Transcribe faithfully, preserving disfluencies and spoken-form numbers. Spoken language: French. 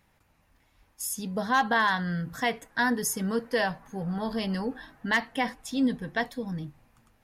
Si Brabham prête un de ses moteurs pour Moreno, McCarthy ne peut pas tourner.